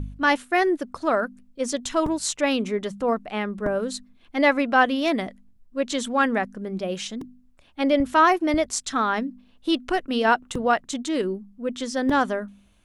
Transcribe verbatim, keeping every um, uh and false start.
My friend the clerk is a total stranger to Thorpe Ambrose and everybody in it, which is one recommendation, and in five minutes' time he'd put me up to what to do, which is another.